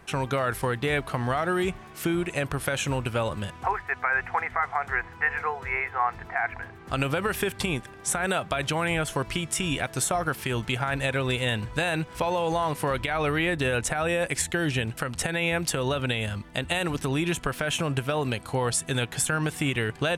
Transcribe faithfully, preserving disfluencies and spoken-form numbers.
regard for a day of camaraderie, food, and professional development. Hosted by the twenty-five hundredth Digital Liaison Detachment. On November fifteenth, sign up by joining us for P T at the soccer field behind Ederle Inn. Then, follow along for a Galleria d'Italia excursion from ten a.m. to eleven a.m. and end with the Leaders Professional Development course in the Caserma Theater, led